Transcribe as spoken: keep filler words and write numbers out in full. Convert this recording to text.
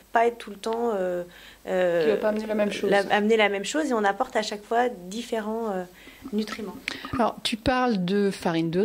Pas être tout le temps... Euh, euh, qui ne va pas amener la même chose. La, amener la même chose et on apporte à chaque fois différents euh, nutriments. Alors, tu parles de farine de